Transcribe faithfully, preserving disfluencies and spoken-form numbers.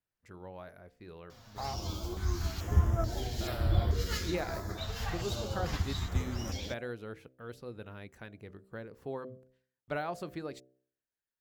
role, I, I feel, or uh, yeah, Melissa McCarthy did do better as Urs- Ursula than I kind of gave her credit for, but I also feel like